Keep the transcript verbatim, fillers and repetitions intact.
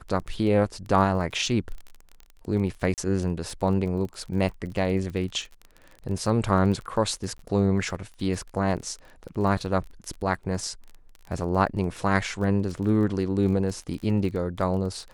flocked up here to die like sheep. Gloomy faces and desponding looks met the gaze of each, and sometimes across this gloom shot a fierce glance that lighted up its blackness, as a lightning flash renders luridly luminous the indigo dullness